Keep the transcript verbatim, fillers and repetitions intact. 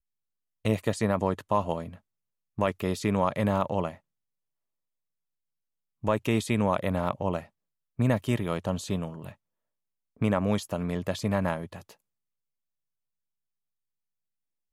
Ehkä sinä voit pahoin, vaikkei sinua enää ole. Vaikkei sinua enää ole, minä kirjoitan sinulle. Minä muistan, miltä sinä näytät.